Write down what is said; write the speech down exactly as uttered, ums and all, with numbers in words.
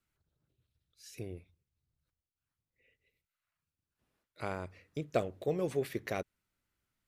sim. Ah, então, como eu vou ficar